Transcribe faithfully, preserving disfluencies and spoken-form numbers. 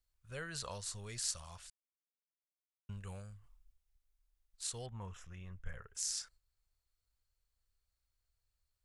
There is also a soft don, sold mostly in Paris.